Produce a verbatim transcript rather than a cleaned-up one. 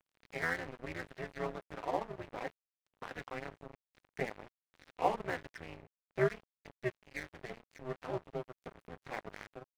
Aaron and the leaders of Israel listed all the Levites by their clans and families, all the men between thirty and fifty years of age who were eligible for service in the tabernacle,